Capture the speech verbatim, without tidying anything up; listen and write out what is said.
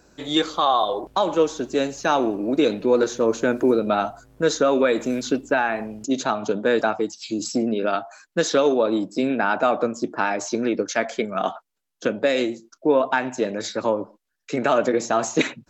一号澳洲时间下午五点多的时候宣布的嘛，那时候我已经是在机场准备搭飞机去悉尼了。那时候我已经拿到登机牌，行李都 check in 了，准备过安检的时候听到了这个消息。